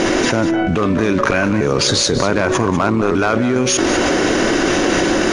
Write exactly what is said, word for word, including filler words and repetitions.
donde el cráneo se separa formando labios.